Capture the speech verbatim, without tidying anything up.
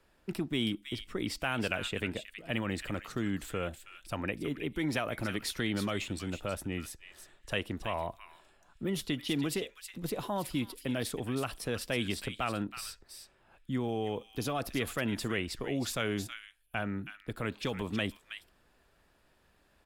I think it'll be, it's pretty standard actually. I think anyone who's kind of crude for someone, it, it, it brings out that kind of extreme emotions in the person who's taking part. I'm interested, Jim, was it was it hard for you in those sort of latter stages to balance your desire to be a friend to Reece, but also um, the kind of job of making